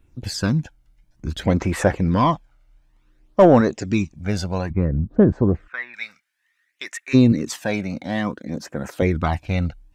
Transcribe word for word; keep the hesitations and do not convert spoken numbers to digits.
percent, the twenty second mark. I want it to be visible again. So it's sort of fading. It's in, it's fading out, and it's going to fade back in.